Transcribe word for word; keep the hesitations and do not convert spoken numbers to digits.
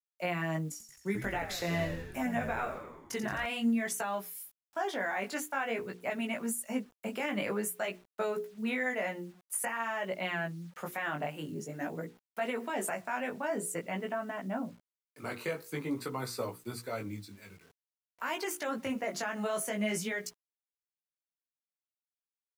and reproduction and about denying yourself pleasure. I just thought it was, I mean, it was, it, again, it was like both weird and sad and profound. I hate using that word, but it was, I thought it was, it ended on that note. And I kept thinking to myself, this guy needs an editor. I just don't think that John Wilson is your